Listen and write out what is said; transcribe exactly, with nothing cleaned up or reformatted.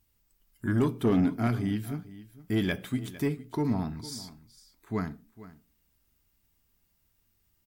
L'automne arrive et la tweetée commence. Point.